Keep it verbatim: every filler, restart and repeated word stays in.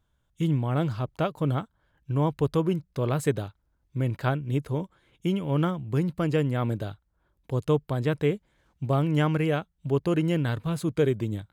ᱤᱧ ᱢᱟᱲᱟᱝ ᱦᱟᱯᱛᱟ ᱠᱷᱚᱱᱟᱜ ᱱᱚᱶᱟ ᱯᱚᱛᱚᱵᱤᱧ ᱛᱚᱞᱟᱥ ᱮᱫᱟ ᱢᱮᱱᱠᱷᱟᱱ ᱱᱤᱛᱦᱚᱸ ᱤᱧ ᱚᱱᱟ ᱵᱟᱹᱧ ᱯᱟᱸᱡᱟ ᱧᱟᱢ ᱮᱫᱟ ᱾ ᱯᱚᱛᱚᱵ ᱯᱟᱸᱡᱟᱛᱮ ᱵᱟᱝ ᱧᱟᱢ ᱨᱮᱭᱟᱜ ᱵᱚᱛᱚᱨ ᱤᱧᱮ ᱱᱟᱨᱵᱷᱟᱥ ᱩᱛᱟᱹᱨ ᱮᱫᱮᱧᱟ ᱾